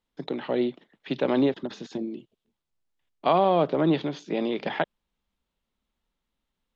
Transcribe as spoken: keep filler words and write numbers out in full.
كنا حوالي في تمانية في نفس سني. اه تمانية في نفس، يعني كحاجة